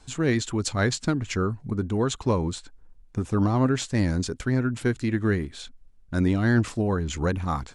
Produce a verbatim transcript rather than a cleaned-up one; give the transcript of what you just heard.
is raised to its highest temperature with the doors closed, the thermometer stands at three hundred fifty degrees, and the iron floor is red hot.